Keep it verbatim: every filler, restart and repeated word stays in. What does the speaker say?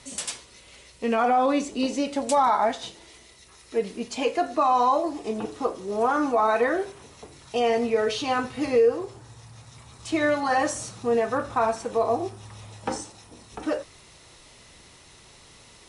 They're not always easy to wash, but if you take a bowl and you put warm water and your shampoo, tearless whenever possible, just put